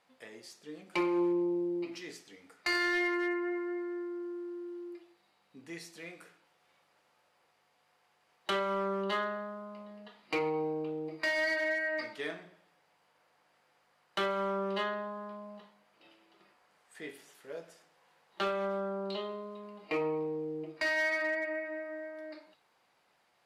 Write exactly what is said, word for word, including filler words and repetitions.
A string, G string, D string, again, fifth fret,